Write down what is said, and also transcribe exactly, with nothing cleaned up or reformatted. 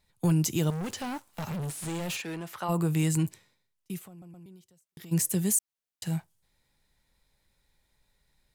Und ihre Mutter war eine sehr schöne Frau gewesen, die von mir nicht das geringste Wissen hatte.